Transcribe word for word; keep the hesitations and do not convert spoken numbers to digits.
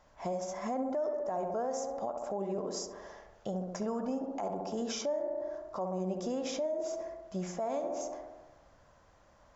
has handled diverse portfolios including education, communications, defense,